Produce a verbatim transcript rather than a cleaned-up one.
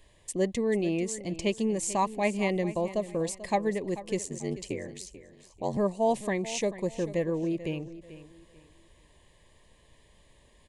slid to her knees, and taking the soft white hand in both of hers, covered it with kisses and tears, while her whole frame shook with her bitter weeping.